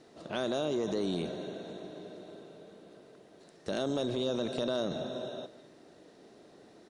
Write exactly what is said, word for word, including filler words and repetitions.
على يديه. تأمل في هذا الكلام.